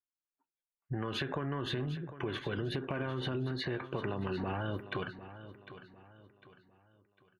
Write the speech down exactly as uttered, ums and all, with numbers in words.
No se conocen, pues fueron separados al nacer por la malvada Dra.